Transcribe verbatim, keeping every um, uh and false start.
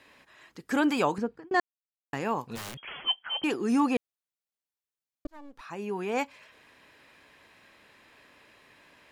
그런데 여기서 끝나요. 네. 의혹의 바이오의